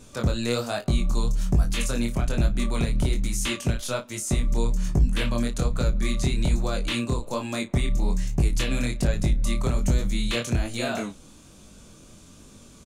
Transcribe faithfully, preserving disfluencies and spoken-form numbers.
taba leo haiko. Machesa ni Fanta na bibo like K B C, tuna trap simple. Mrembo ametoka B G ni wa ingo kwa my people. Kijani unahitaji diko na utoe viatu na hiando.